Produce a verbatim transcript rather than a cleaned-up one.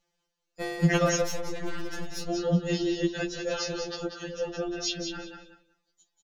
Grâce à ses manifestations et la diversion de l'international.